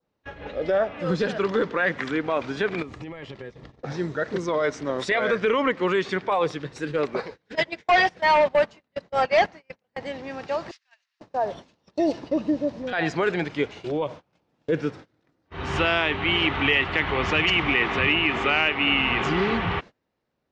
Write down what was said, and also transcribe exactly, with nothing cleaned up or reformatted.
Да? У тебя же другой проект, ты заебал. Зачем ты нас снимаешь опять? Дим, как называется новый Вся проект? Вот эта рубрика уже исчерпала себя, серьезно. Сегодня Коля стояла в очереди в туалет и проходили мимо телки и сказали. Они смотрят на меня такие, о, этот... Зови, блядь, как его, зови, блядь, зови, зови.